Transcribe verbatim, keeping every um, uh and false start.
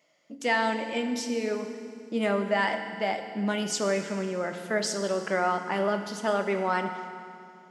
down into, you know, that that money story from when you were first a little girl. I love to tell everyone